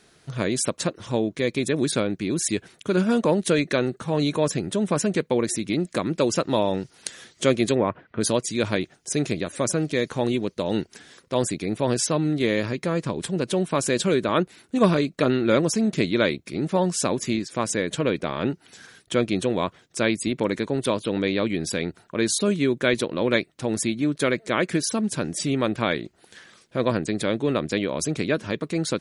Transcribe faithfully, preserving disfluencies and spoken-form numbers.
喺十七號嘅記者會上表示，佢對香港最近抗議過程中發生嘅暴力事件感到失望。張建宗話，佢所指嘅係星期日發生嘅抗議活動，當時警方喺深夜喺街頭衝突中發射催淚彈，呢個係近兩個星期以嚟警方首次發射催淚彈。張建宗話，制止暴力嘅工作仲未有完成，我哋需要繼續努力，同時要着力解決深層次問題。香港行政長官林鄭月娥星期一喺北京述